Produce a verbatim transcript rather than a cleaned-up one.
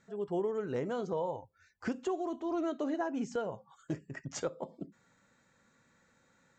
가지고 도로를 내면서 그쪽으로 뚫으면 또 회답이 있어요. 그쵸?